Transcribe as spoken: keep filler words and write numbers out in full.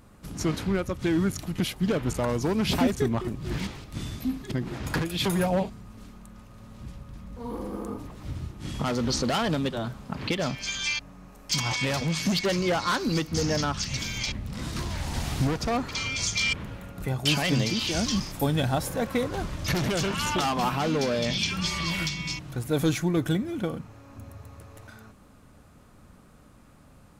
So tun, als ob der übelst gute Spieler bist, aber so eine Scheiße machen. Dann könnte ich schon wieder auch. Also bist du da in der Mitte? Ab geht er. Ach, wer ruft mich denn hier an mitten in der Nacht? Mutter? Wer ruft denn dich an? Freunde, hast du ja keine? Aber hallo ey. Was ist der für schwuler Klingelton?